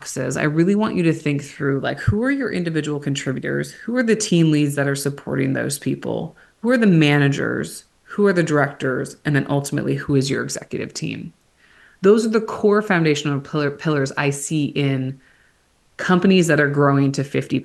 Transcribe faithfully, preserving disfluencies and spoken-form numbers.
I really want you to think through, like, who are your individual contributors? Who are the team leads that are supporting those people? Who are the managers? Who are the directors? And then ultimately, who is your executive team? Those are the core foundational pillar, pillars I see in companies that are growing to fifty